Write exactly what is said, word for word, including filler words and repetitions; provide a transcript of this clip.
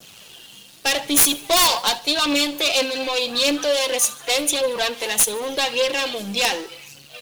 Participó activamente en el movimiento de resistencia durante la Segunda Guerra Mundial.